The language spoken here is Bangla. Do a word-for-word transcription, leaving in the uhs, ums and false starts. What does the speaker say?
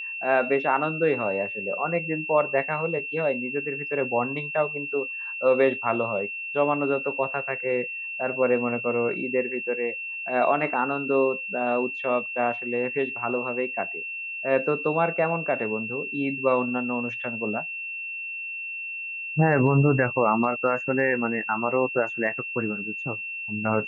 আ বেশ আনন্দই হয় আসলে। অনেকদিন পর দেখা হলে কি হয় নিজেদের ভিতরে বন্ডিংটাও কিন্তু ও বেশ ভালো হয়। জমানো যত কথা থাকে তারপরে মনে করো ঈদের ভিতরে আ অনেক আনন্দ আ উৎসবটা আসলে বেশ ভালোভাবেই কাটে। অ্যা তো তোমার কেমন কাটে বন্ধু ঈদ বা অন্যান্য অনুষ্ঠানগুলা? হ্যাঁ বন্ধু, দেখো আমার তো আসলে মানে আমারও তো আসলে একক পরিবার, বুঝছো। আমরা